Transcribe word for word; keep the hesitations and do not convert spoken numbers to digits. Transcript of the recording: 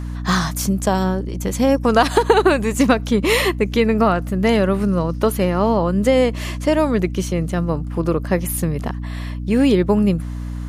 아, 진짜 이제 새해구나 느지막히 느끼는 것 같은데 여러분은 어떠세요? 언제 새로움을 느끼시는지 한번 보도록 하겠습니다. 유일봉님,